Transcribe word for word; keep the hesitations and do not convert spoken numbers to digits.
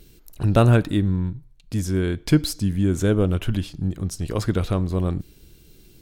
Und dann halt eben diese Tipps, die wir selber natürlich uns nicht ausgedacht haben, sondern